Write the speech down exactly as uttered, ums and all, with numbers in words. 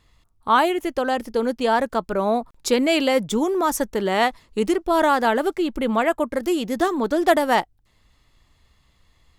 ஆயிரத்து தொள்ளாயிரத்து தொண்ணூத்தி ஆறுக்கு அப்புறம் சென்னைல ஜூன் மாசத்துல எதிர்பாராத அளவுக்கு இப்படி மழை கொட்டுறது இதுதான் முதல் தடவ.